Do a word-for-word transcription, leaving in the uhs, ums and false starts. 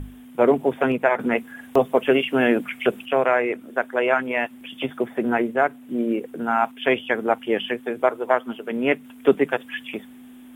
warunków sanitarnych. Rozpoczęliśmy już przedwczoraj zaklejanie przycisków sygnalizacji na przejściach dla pieszych. To jest bardzo ważne, żeby nie dotykać przycisków.